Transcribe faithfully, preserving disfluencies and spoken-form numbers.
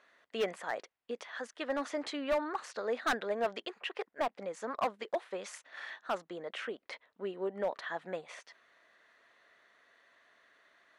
The insight it has given us into your masterly handling of the intricate mechanism of the office has been a treat we would not have missed.